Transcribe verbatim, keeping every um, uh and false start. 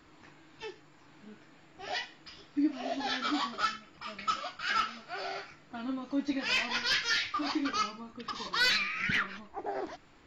Tanam aku cakap apa? Aku cakap apa? Aku cakap apa?